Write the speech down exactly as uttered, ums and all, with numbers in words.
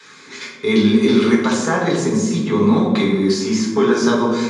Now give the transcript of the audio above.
el, el repasar el sencillo, ¿no? Que sí fue lanzado